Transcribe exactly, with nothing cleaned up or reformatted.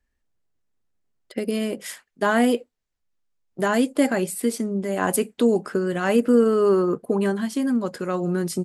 되게 나이, 나이대가 있으신데 아직도 그 라이브 공연 하시는 거 들어보면